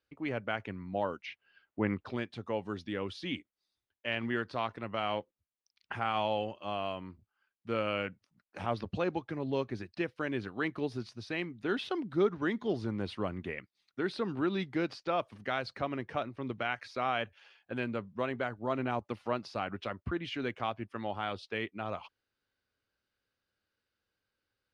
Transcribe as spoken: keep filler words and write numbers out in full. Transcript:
think we had back in March when Clint took over as the O C. And we were talking about how um, the how's the playbook going to look? Is it different? Is it wrinkles? It's the same. There's some good wrinkles in this run game. There's some really good stuff of guys coming and cutting from the backside, and then the running back running out the front side, which I'm pretty sure they copied from Ohio State. Not a